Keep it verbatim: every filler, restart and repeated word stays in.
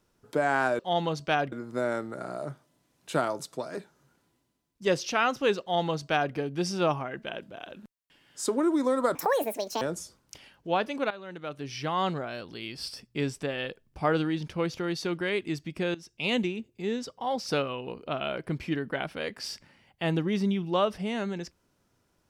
bad. Almost bad. Than uh, Child's Play. Yes, Child's Play is almost bad good. This is a hard bad bad. So what did we learn about toys this week, Chance? Well, I think what I learned about the genre, at least, is that part of the reason Toy Story is so great is because Andy is also uh, computer graphics. And the reason you love him and his